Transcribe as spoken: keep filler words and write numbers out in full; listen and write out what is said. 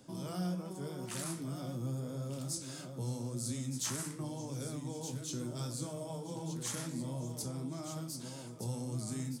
غرق غم است، باز این چه نوحه و چه عذاب و چه ماتم است، باز این